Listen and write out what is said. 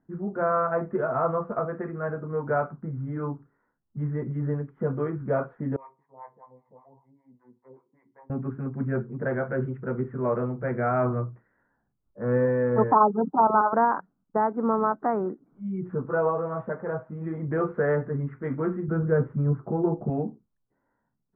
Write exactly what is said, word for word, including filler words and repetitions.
divulgar. Aí te- a nossa, a veterinária do meu gato pediu, dize- dizendo que tinha dois gatos filhotes lá que a mãe tinha morrido, e perguntou se não podia entregar pra gente pra ver se Laura não pegava. No É, caso, pra Laura dar de mamar pra ele. isso, pra Laura não achar que era filho, e deu certo. A gente pegou esses dois gatinhos, colocou.